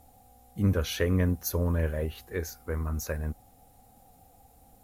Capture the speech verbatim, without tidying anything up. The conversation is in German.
In der Schengen-Zone reicht es, wenn man seinen